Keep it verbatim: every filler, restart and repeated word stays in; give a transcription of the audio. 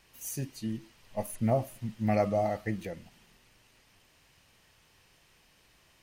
City of North Malabar Region.